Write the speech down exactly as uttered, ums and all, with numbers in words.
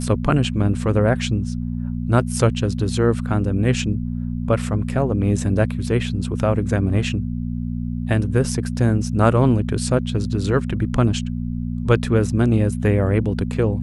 so punish men for their actions, not such as deserve condemnation, but from calumnies and accusations without examination. And this extends not only to such as deserve to be punished, but to as many as they are able to kill.